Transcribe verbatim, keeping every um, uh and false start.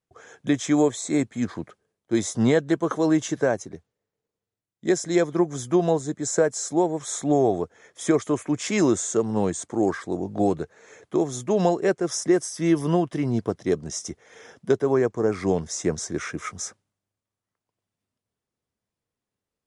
для чего все пишут, то есть нет для похвалы читателя. Если я вдруг вздумал записать слово в слово все, что случилось со мной с прошлого года, то вздумал это вследствие внутренней потребности. До того я поражен всем свершившимся.